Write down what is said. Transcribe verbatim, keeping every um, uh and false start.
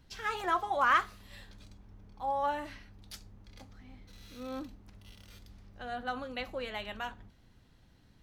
ใช่แล้วเปล่าวะโอ้ยโอเคอืมเออแล้วมึงได้คุยอะไรกันบ้าง